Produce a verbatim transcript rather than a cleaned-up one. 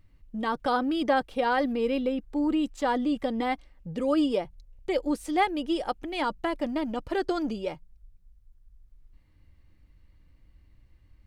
नाकामी दा ख्याल मेरे लेई पूरी चाल्ली कन्नै द्रोही ऐ ते उसलै मिगी अपने आपै कन्नै नफरत होंदी ऐ।